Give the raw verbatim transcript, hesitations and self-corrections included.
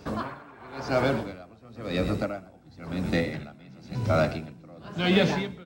Gracias a ver, porque la próxima se va a estar oficialmente en la mesa, sentada aquí en el trono. No, ella siempre...